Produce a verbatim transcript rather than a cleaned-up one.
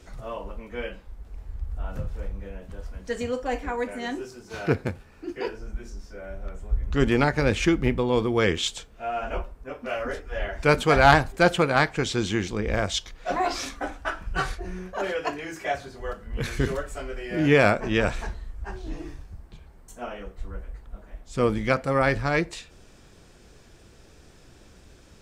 Oh, looking good. Uh, looks like I can get an adjustment. Does he look like Howard Zinn? This is, uh, yeah, this is, this is uh, how it's looking. Good. You're not going to shoot me below the waist. Uh, nope. Nope. Uh, right there. That's what I, that's what actresses usually ask. Right. Oh, yeah, the newscasters wear shorts under the. Uh, yeah. Yeah. Oh, you look terrific. Okay. So you got the right height?